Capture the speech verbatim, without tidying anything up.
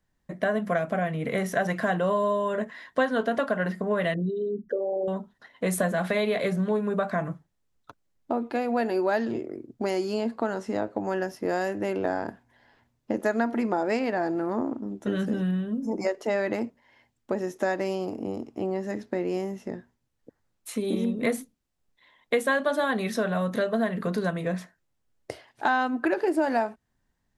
Esta temporada para venir es, hace calor, pues no tanto calor, es como veranito, está esa feria, es muy, muy bacano. Ok, bueno, igual Medellín es conocida como la ciudad de la eterna primavera, ¿no? Entonces Ujú. sería chévere pues estar en, en- en esa experiencia. Y Sí, sí, es, esta vez vas a venir sola, otras vas a venir con tus amigas. am, creo que sola,